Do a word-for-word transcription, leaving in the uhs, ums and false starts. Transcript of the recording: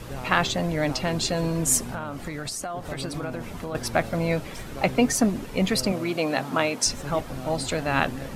passion, your intentions um, for yourself versus what other people expect from you. I think some interesting reading that might help bolster that